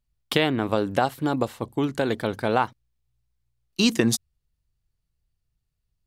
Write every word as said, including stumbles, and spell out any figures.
כן, אבל דפנה בפקולטה לכלכלה. Ethan's